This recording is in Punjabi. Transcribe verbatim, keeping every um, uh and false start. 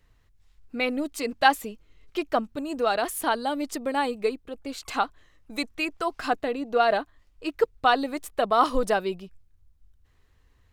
ਮੈਨੂੰ ਚਿੰਤਾ ਸੀ ਕੀ ਕੰਪਨੀ ਦੁਆਰਾ ਸਾਲਾਂ ਵਿੱਚ ਬਣਾਈ ਗਈ ਪ੍ਰਤਿਸ਼ਠਾ ਵਿੱਤੀ ਧੋਖਾਧੜੀ ਦੁਆਰਾ ਇੱਕ ਪਲ ਵਿੱਚ ਤਬਾਹ ਹੋ ਜਾਵੇਗੀ।